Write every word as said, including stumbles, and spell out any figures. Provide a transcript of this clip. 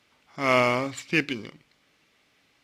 э, степени.